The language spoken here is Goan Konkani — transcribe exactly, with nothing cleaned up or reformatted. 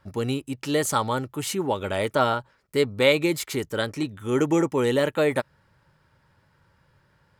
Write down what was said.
कंपनी इतलें सामान कशी वगडायता तें बॅगेज क्षेत्रांतली गडबड पळयल्यार कळटा.